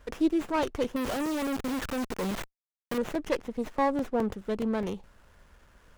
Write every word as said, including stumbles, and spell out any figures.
but he disliked taking anyone into his confidence, and the subject of his father's want of ready money.